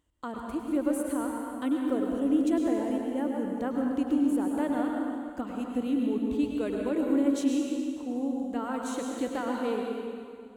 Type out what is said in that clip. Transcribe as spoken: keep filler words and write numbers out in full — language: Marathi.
आर्थिक व्यवस्था आणि करभरणीच्या तयारीतल्या गुंतागुंतीतून जाताना काहीतरी मोठी गडबड होण्याची खूप दाट शक्यता आहे.